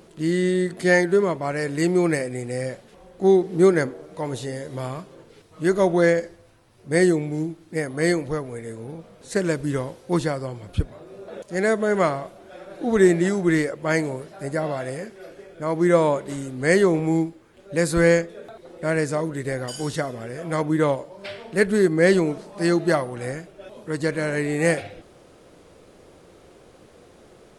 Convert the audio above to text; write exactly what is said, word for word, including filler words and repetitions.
ဒီခိုင်တွင်းမှာပါတဲ့လေးမျိုးနယ်အနေနဲ့ကိုမျိုးနယ်ကော်မရှင်မှာရွေးကောက်ပွဲမဲယုံမှုနဲ့မဲယုံဖွဲ့ဝင်တွေကိုဆက်လက်ပြီးတော့ပို့ချသွားမှာဖြစ်ပါတယ်။ဒီနေ့ပိုင်းမှာဥပဒေနည်းဥပဒေအပိုင်းကိုသင်ကြားပါတယ်။နောက်ပြီးတော့ဒီမဲယုံမှုလက်ဆွဲရတဲ့စာအုပ်တွေထဲကပို့ချပါတယ်။နောက်ပြီးတော့လက်တွေ့မဲယုံတရုပ်ပြကိုလည်း projector တွေနဲ့